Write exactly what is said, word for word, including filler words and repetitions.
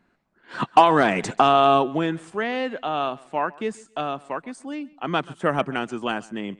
All right. Uh, when Fred uh, Farkas, uh, Farkasley, I'm not sure how to pronounce his last name,